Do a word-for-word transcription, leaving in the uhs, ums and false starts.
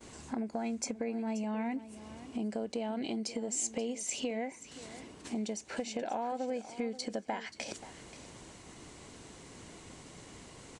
I'm going to bring my yarn and go down into the space here and just push it all the way through to the back.